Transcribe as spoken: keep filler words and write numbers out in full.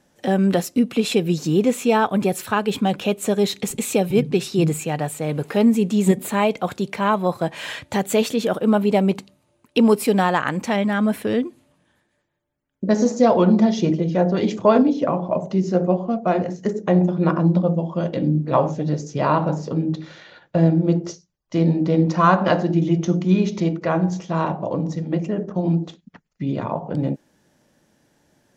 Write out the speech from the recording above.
ähm, das Übliche wie jedes Jahr. Und jetzt frage ich mal ketzerisch, es ist ja wirklich jedes Jahr dasselbe. Können Sie diese Zeit, auch die Karwoche, tatsächlich auch immer wieder mit emotionaler Anteilnahme füllen? Das ist sehr unterschiedlich. Also ich freue mich auch auf diese Woche, weil es ist einfach eine andere Woche im Laufe des Jahres. Und äh, mit den, den Tagen, also die Liturgie steht ganz klar bei uns im Mittelpunkt, wie ja auch in den